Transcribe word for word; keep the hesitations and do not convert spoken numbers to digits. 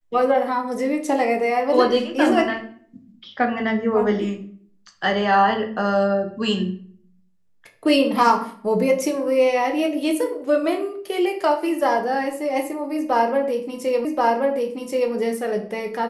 बहुत बार, हाँ मुझे भी अच्छा लगा था यार, वो मतलब देखी ये कंगना, सब। कंगना की वो वाली, अरे यार क्वीन। क्वीन, हाँ वो भी अच्छी मूवी है यार। ये ये सब वुमेन के लिए काफी ज्यादा ऐसे ऐसी मूवीज बार बार देखनी चाहिए मुझे ऐसा लगता है।